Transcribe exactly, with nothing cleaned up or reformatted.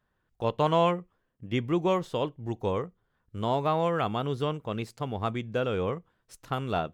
কটনৰ ডিব্ৰুগড় চল্ট ব্ৰুকৰ, নগাঁৱৰ ৰামানুজন কনিষ্ঠ মহাবিদ্যালয়ৰ স্থান লাভ